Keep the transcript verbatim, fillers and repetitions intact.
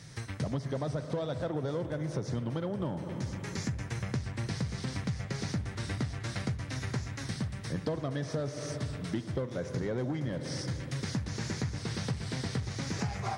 La música más actual a cargo de la organización número uno. En tornamesas, Víctor, la estrella de Winners.